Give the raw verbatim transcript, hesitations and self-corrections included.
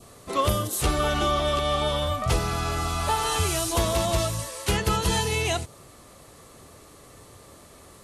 Consuelo, ay amor, que no daría